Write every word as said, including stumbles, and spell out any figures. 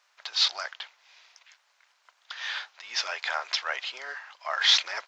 to select. These icons right here are snap